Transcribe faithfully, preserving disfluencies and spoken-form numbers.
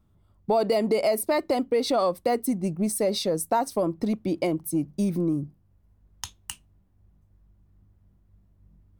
but dem dey expect temperature of thirty degrees Celsius start from three p m till evening.